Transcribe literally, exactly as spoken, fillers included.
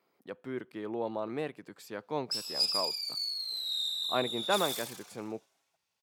ja pyrkii luomaan merkityksiä konkretian kautta. Ainakin tämän käsityksen mukaan